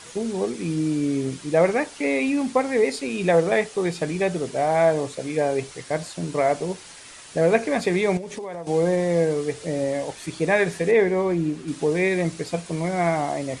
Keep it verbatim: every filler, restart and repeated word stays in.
fútbol y, y la verdad es que he ido un par de veces y la verdad esto de salir a trotar o salir a despejarse un rato, la verdad es que me ha servido mucho para poder eh, oxigenar el cerebro y, y poder empezar con nueva energía.